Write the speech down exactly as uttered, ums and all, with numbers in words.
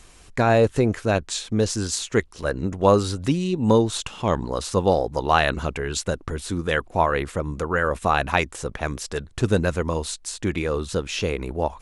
I think that Missus Strickland was the most harmless of all the lion hunters that pursue their quarry from the rarefied heights of Hempstead to the nethermost studios of Cheyne Walk.